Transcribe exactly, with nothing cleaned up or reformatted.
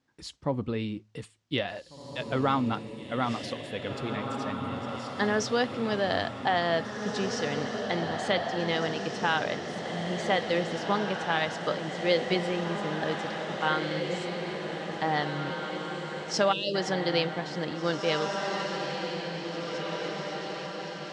It's probably if yeah around that around that sort of figure, between eight to ten years. And I was working with a, a producer, and, and I said, do you know any guitarists? And he said there is this one guitarist, but he's really busy. He's in loads of different bands. Um, so I was under the impression that you wouldn't be able to